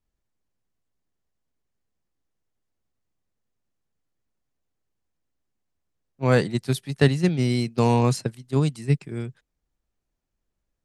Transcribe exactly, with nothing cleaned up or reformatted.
Ouais, il était hospitalisé, mais dans sa vidéo, il disait que